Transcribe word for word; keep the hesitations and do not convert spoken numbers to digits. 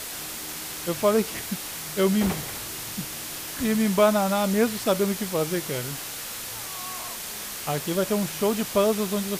Eu falei que eu me, ia me embananar mesmo sabendo o que fazer, cara. Aqui vai ter um show de puzzles onde você